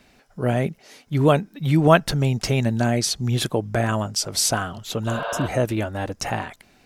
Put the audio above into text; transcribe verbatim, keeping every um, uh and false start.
right? You want you want to maintain a nice musical balance of sound, so not too heavy on that attack.